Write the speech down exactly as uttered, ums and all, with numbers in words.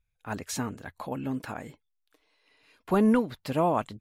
Alexandra Kollontaj. På en notrad